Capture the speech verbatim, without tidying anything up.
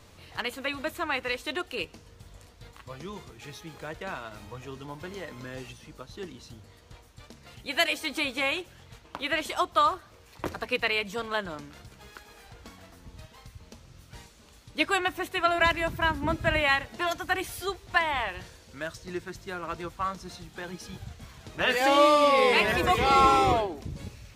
A nejsem tady vůbec sama, je tady ještě Doky. Bonjour, je suis Katia. Bonjour de Montpellier, mais je suis pas seul ici. Je tady ještě J J, je tady ještě Otto a taky tady je John Lennon. Děkujeme festivalu Radio France Montpellier, bylo to tady super! Merci le festival Radio France, c'est super ici. Merci! Merci beaucoup!